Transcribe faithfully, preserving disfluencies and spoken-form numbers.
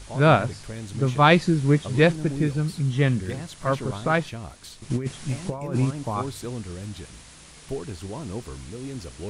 Thus, the vices which despotism wheels, engenders are precisely shocks, which equality fosters. Four-cylinder engine. Ford has won over millions of loyal